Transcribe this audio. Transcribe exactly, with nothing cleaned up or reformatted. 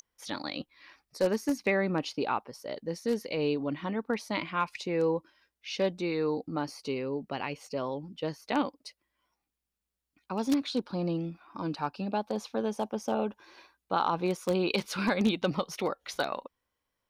instantly. So this is very much the opposite. This is a one hundred percent have to, should do, must do, but I still just don't. I wasn't actually planning on talking about this for this episode, but obviously it's where I need the most work. So